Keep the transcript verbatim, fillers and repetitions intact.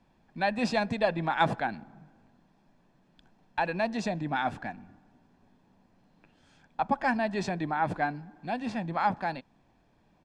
Najis yang tidak dimaafkan. Ada najis yang dimaafkan. Apakah najis yang dimaafkan? Najis yang dimaafkan